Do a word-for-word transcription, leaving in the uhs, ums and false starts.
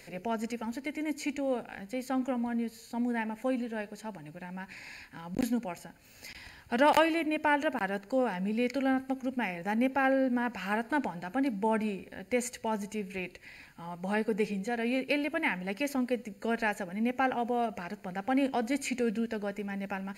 Positive आउँछ त्यति नै छिटो चाहिँ संक्रमण यो समुदायमा फैलिरहेको छ भन्ने कुरामा बुझ्नुपर्छ। र अहिले नेपाल र भारतको हामीले तुलनात्मक रूपमा हेर्दा नेपालमा भारतमा भन्दा पनि बढी टेस्ट पोजिटिभ रेट भएको देखिन्छ र यो यसले पनि हामीलाई के सङ्केत गरिरहेछ भने नेपाल अब भारतभन्दा पनि अझै छिटो द्रुत गतिमा नेपालमा